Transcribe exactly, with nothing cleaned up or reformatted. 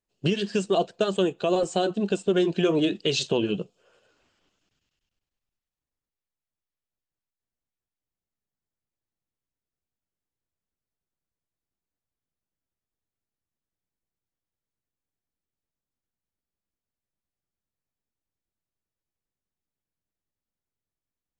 Bir kısmı attıktan sonraki kalan santim kısmı benim kilom eşit oluyordu.